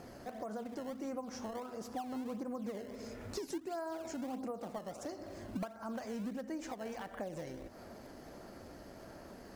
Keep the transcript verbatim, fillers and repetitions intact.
পর্যাবৃত্ত গতি এবং সরল স্পন্দন গতির মধ্যে কিছুটা শুধুমাত্র তফাৎ আছে, বাট আমরা এই দুটাতেই সবাই আটকায় যাই।